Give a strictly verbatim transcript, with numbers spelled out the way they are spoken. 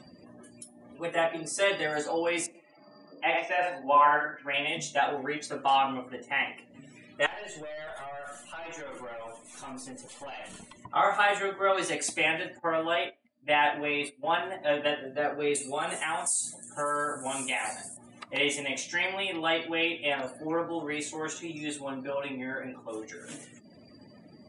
With that being said, there is always excess water drainage that will reach the bottom of the tank. That is where our HydroGrow comes into play. Our HydroGrow is expanded perlite that weighs one uh, that that weighs one ounce per one gallon. It is an extremely lightweight and affordable resource to use when building your enclosure.